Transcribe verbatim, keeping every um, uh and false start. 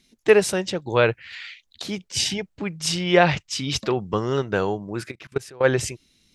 Interessante agora. Que tipo de artista ou banda ou música que você olha assim?